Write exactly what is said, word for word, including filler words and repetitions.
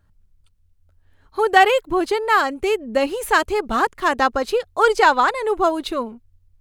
હું દરેક ભોજનના અંતે દહીં સાથે ભાત ખાધા પછી ઉર્જાવાન અનુભવું છું.